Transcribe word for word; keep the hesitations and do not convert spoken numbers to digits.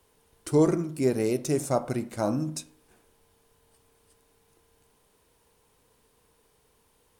Turngerätefabrikant